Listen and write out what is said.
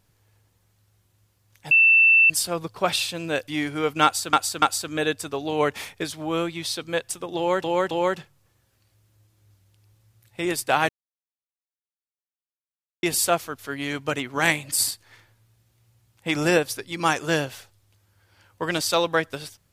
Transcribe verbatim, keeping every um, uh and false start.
And so the question that you who have not, sub- not, sub- not submitted to the Lord is, will you submit to the Lord? Lord, Lord, He has died. He has suffered for you, but He reigns. He lives that you might live. We're going to celebrate the